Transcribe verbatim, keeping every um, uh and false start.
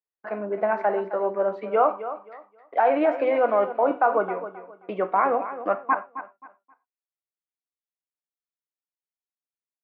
que me inviten a salir y todo, pero si yo, hay días que yo digo, no, hoy pago yo, y yo pago, normal.